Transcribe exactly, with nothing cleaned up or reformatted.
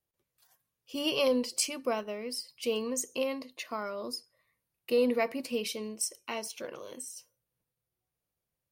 He and two brothers, James and Charles, gained reputations as journalists.